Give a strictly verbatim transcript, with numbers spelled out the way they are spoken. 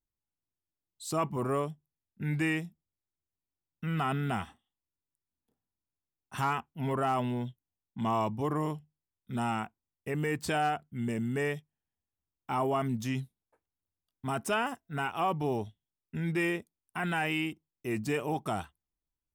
Sọpụrụ ndị nna nna ha nwụrụ anwụ ma ọ bụrụ na emechaa mmemme awam ji. Mata na ọ bụ ndị anaghị eje ụka